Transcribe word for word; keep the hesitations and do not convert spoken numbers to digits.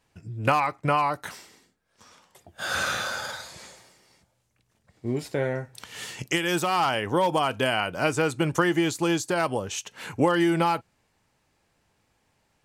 Knock, knock. Who's there? It is I, Robot Dad, as has been previously established. Were you not...